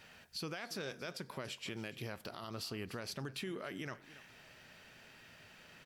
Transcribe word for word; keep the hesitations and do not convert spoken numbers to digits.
So that's a that's a question that you have to honestly address. Number two, uh, you know,